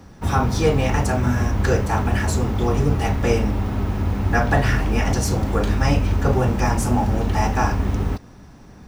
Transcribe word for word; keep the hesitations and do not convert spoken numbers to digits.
ความเครียดนี้อาจจะมาเกิดจากปัญหาส่วนตัวที่คุณแตกเป็นและปัญหานี้อาจจะส่งผลทำให้กระบวนการสมองคุณแตก